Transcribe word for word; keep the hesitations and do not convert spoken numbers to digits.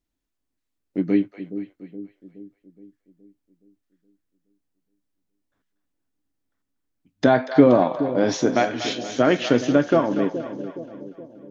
Oi, oi, oi, oi, oi, oi, oi, oi, oi, oi. D'accord. Euh, c'est bah, je- c'est vrai que je suis assez d'accord, mais